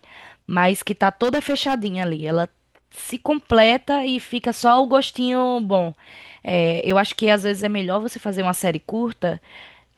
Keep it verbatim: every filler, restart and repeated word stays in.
mas que tá toda fechadinha ali. Ela se completa e fica só o gostinho bom. É, eu acho que às vezes é melhor você fazer uma série curta